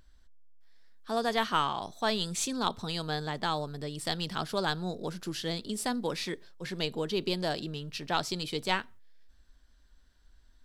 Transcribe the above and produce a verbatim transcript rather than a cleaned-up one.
Hello， 大家好，欢迎新老朋友们来到我们的一三蜜桃说栏目，我是主持人一三博士，我是美国这边的一名执照心理学家。